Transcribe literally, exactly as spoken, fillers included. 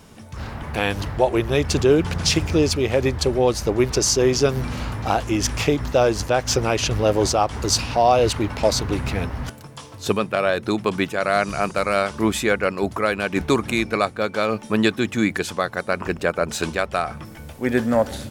And what we need to do, particularly as we head in towards the winter season, uh, is keep those vaccination levels up as high as we possibly can. Sementara itu, pembicaraan antara Rusia dan Ukraina di Turki telah gagal menyetujui kesepakatan gencatan senjata. We did not